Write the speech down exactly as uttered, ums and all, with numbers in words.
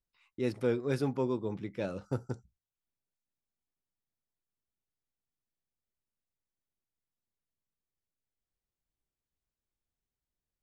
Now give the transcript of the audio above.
Y es, pe- es un poco complicado.